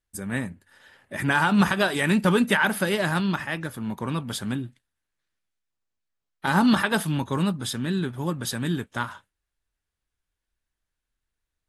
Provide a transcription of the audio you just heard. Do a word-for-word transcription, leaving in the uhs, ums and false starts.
زمان. احنا اهم حاجه يعني، انت بنتي عارفه ايه اهم حاجه في المكرونه البشاميل؟ اهم حاجه في المكرونه البشاميل هو البشاميل بتاعها.